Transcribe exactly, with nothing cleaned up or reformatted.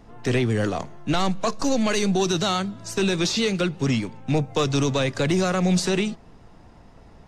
திரை விழலாம். நாம் பக்குவம் அடையும் போதுதான் சில விஷயங்கள் புரியும். முப்பது ரூபாய் கடிகாரமும் சரி,